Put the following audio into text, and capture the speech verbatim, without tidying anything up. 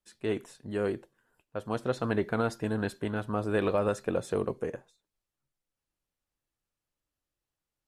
Skates, Lloyd. Las muestras americanas tienen espinas más delgadas que las europeas.